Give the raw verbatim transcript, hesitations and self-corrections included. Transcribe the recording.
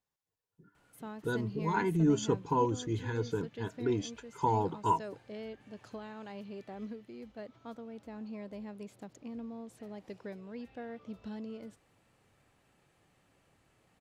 Fox then and why Harry, do so you suppose he hasn't at least called also, up? It, the Clown, I hate that movie, but all the way down here they have these stuffed animals, so like the Grim Reaper, the bunny is